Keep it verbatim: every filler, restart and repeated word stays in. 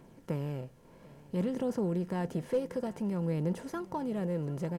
네. 예를 들어서 우리가 딥페이크 같은 경우에는 초상권이라는 문제가